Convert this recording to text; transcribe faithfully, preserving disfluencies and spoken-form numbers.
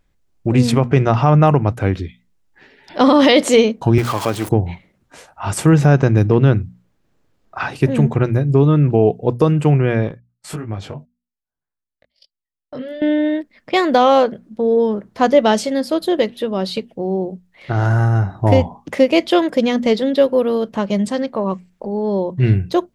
우리 집 앞에 음. 있는 하나로마트 알지? 어, 알지. 거기 가가지고, 아, 술을 사야 되는데 너는, 아, 이게 좀 음. 그렇네. 너는 뭐 어떤 종류의 술을 마셔? 음, 그냥 나, 뭐, 다들 마시는 소주, 맥주 마시고, 아, 그, 어, 그게 좀 그냥 대중적으로 다 괜찮을 것 같고, 음.